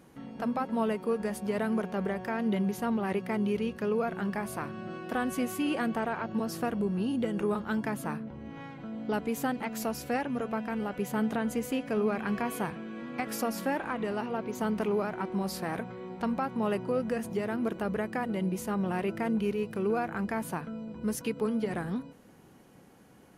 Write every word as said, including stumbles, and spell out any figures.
Tempat molekul gas jarang bertabrakan dan bisa melarikan diri keluar angkasa. Transisi antara atmosfer bumi dan ruang angkasa. Lapisan eksosfer merupakan lapisan transisi keluar angkasa. Eksosfer adalah lapisan terluar atmosfer, tempat molekul gas jarang bertabrakan dan bisa melarikan diri keluar angkasa. Meskipun jarang,